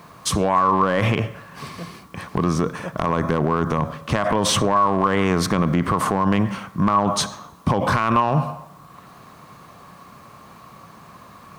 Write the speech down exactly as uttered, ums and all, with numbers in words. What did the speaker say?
soiree. What is it? I like that word though. Capital Soiree is going to be performing. Mount Pocono.